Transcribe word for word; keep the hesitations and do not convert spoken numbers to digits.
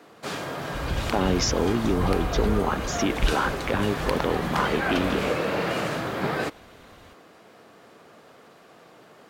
大嫂要去中環薛蘭街嗰度買啲嘢